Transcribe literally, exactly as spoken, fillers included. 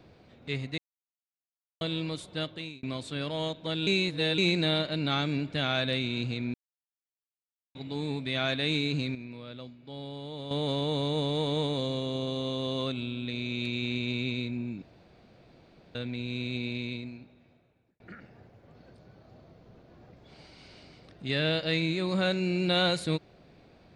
اهدنا المستقيم صراط الذين أنعمت عليهم المغضوب عليهم ولا الضالين آمين. يا أيها الناس